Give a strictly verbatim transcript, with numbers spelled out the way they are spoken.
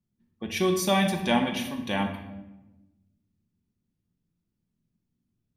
but showed signs of damage from damp.